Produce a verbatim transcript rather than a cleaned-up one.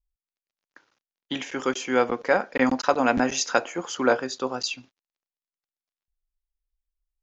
Il fut reçu avocat et entra dans la magistrature sous la Restauration.